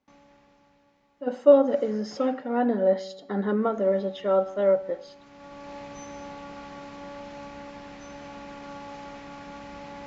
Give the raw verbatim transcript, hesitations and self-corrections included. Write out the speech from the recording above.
Her father is a psychoanalyst and her mother is a child therapist.